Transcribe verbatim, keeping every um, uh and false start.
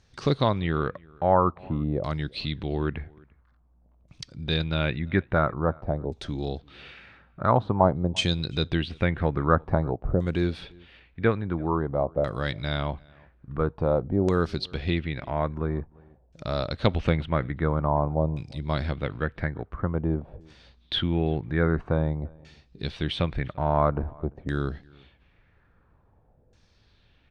click on your R key on your keyboard, then uh, you get that rectangle tool. I also might mention that there's a thing called the rectangle primitive. You don't need to worry about that right now, but uh, be aware if it's behaving oddly. Uh, a couple things might be going on. One, you might have that rectangle primitive tool. The other thing, if there's something odd with your